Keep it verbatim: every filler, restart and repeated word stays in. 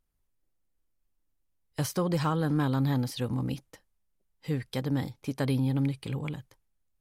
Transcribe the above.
Jag stod i hallen mellan hennes rum och mitt. Hukade mig, tittade in genom nyckelhålet.